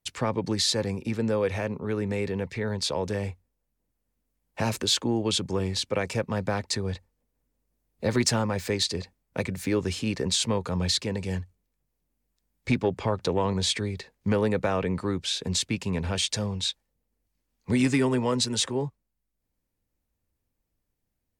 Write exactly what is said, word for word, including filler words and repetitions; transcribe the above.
was probably setting even though it hadn't really made an appearance all day. Half the school was ablaze, but I kept my back to it. Every time I faced it, I could feel the heat and smoke on my skin again. People parked along the street, milling about in groups and speaking in hushed tones. "Were you the only ones in the school?"